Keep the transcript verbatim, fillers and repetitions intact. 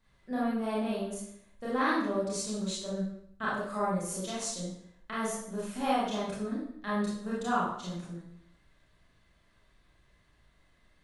Knowing their names, the landlord distinguished them, at the coroner's suggestion, as the fair gentleman and the dark gentleman.